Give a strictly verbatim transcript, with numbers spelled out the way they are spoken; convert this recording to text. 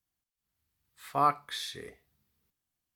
faxi